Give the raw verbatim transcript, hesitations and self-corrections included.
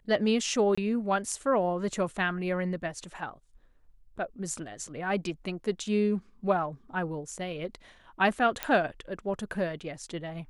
Let me assure you once for all that your family are in the best of health. But, Miss Leslie, I did think that you, well, I will say it, I felt hurt at what occurred yesterday.